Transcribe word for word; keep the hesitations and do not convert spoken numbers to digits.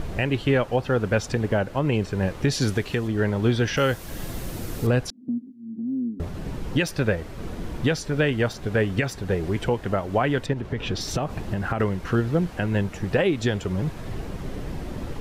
Andy here, author of the best Tinder guide on the internet. This is the Kill You're in a Loser show. Let's... Yesterday, yesterday, yesterday, yesterday, we talked about why your Tinder pictures suck and how to improve them. And then today, gentlemen,